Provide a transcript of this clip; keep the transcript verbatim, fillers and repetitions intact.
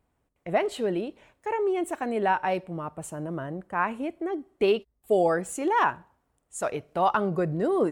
Eventually, karamihan sa kanila ay pumapasa naman kahit nag-take four sila. So ito ang good news.